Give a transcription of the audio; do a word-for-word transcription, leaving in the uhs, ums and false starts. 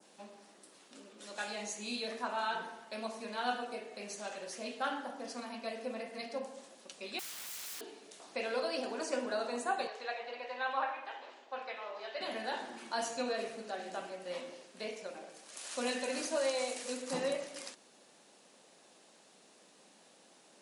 no cabía en sí, yo estaba emocionada porque pensaba, pero si hay tantas personas en Cádiz que merecen esto, ¿por qué yo? Pero luego dije, bueno, si el jurado pensaba que yo soy la que tiene que tener la voz arbitral, porque no lo voy a tener, ¿verdad? Así que voy a disfrutar yo también de, de este honor. Con el permiso de, de ustedes...